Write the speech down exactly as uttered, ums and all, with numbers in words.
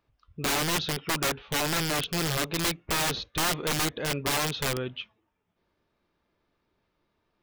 Donors included former National Hockey League players Dave Ellett and Brian Savage.